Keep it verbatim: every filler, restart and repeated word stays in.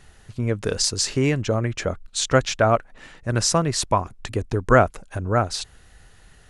Thinking of this as he and Johnny Chuck stretched out in a sunny spot to get their breath and rest.